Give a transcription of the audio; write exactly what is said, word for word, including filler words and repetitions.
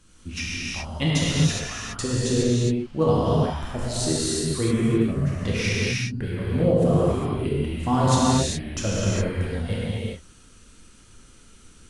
Interactivity will our hypothesis preview of tradition be of more value in devising utopia in